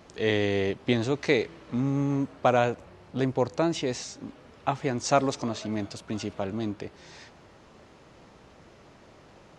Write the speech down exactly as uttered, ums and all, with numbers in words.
Eh, pienso que mmm, para la importancia es afianzar los conocimientos principalmente.